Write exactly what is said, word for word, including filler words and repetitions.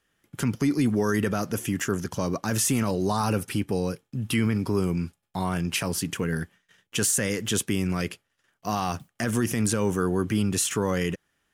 completely worried about the future of the club. I've seen a lot of people doom and gloom on Chelsea Twitter just say it, just being like, uh, everything's over. We're being destroyed.